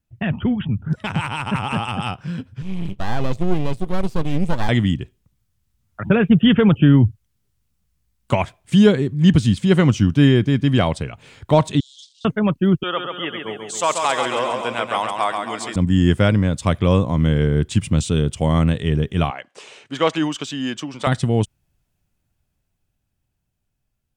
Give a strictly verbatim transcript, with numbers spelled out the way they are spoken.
Ja, tusind. Nej, lad os, nu, lad os nu gøre det, så det er inden for rækkevidde. Så lad os sige fire komma femogtyve. Godt. fire, lige præcis. fire komma femogtyve, det er det, det, vi aftaler. Godt. femogtyve støtter på fire punkter. Så trækker vi lod om den her Browns-pakke, uanset om vi er færdige med at trække lod om uh, Tipsmas-trøjerne eller, eller ej. Vi skal også lige huske at sige tusind tak til vores